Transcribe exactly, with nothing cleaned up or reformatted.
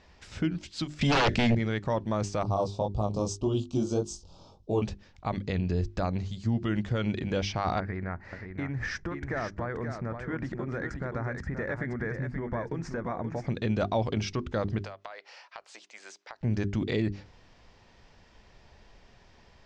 fünf zu vier gegen den Rekordmeister H S V Panthers durchgesetzt und am Ende dann jubeln können in der Schaar Arena in Stuttgart. Bei uns natürlich unser Experte Heinz-Peter Effing, und der ist nicht nur bei uns, der war am Wochenende auch in Stuttgart mit dabei, hat sich dieses packende Duell